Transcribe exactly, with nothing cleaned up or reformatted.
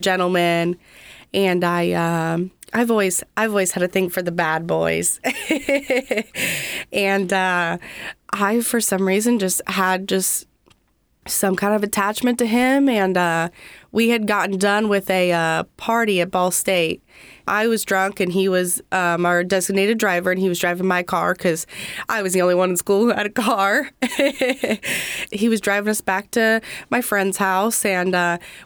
gentleman. And I, um, I've always, I've always had a thing for the bad boys. And uh, I, for some reason, just had just some kind of attachment to him. And uh, we had gotten done with a uh, party at Ball State. I was drunk, and he was um, our designated driver, and he was driving my car because I was the only one in school who had a car. He was driving us back to my friend's house, and uh,